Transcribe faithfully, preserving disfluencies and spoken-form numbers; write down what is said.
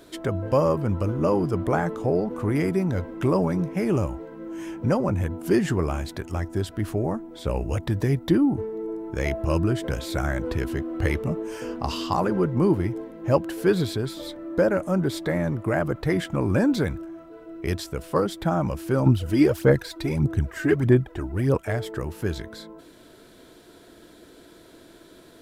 above and below the black hole, creating a glowing halo. No one had visualized it like this before, so what did they do? They published a scientific paper. A Hollywood movie helped physicists better understand gravitational lensing. It's the first time a film's V F X team contributed to real astrophysics.